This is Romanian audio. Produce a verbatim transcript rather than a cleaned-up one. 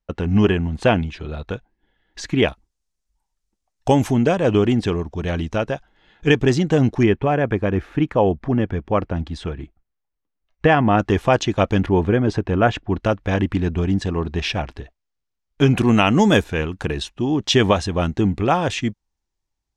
nu renunța niciodată, scria: confundarea dorințelor cu realitatea reprezintă încuietoarea pe care frica o pune pe poarta închisorii. Teama te face ca pentru o vreme să te lași purtat pe aripile dorințelor deșarte. Într-un anume fel, crezi tu, ceva se va întâmpla și